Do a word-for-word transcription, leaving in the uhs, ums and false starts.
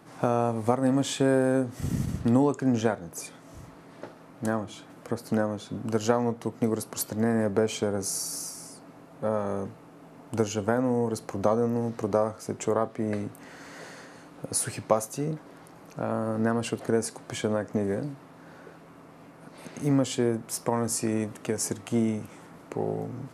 Във Варна имаше нула книжарници. Нямаше. Просто нямаше. Държавното книгоразпространение беше раз, а, държавено, разпродадено, продаваха се чорапи и сухи пасти. А, нямаше откъде да си купиш една книга. Имаше, спомням си, такива сергии по